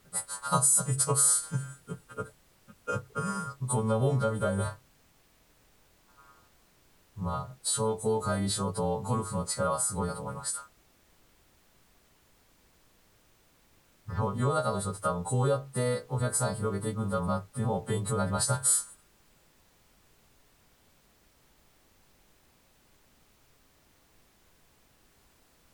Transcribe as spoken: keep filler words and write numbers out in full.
あっさりとこんなもんかみたいな。まあ、商工会議所とゴルフの力はすごいなと思いました。でも世の中の人って多分こうやってお客さん広げていくんだろうなっていうのも勉強になりました。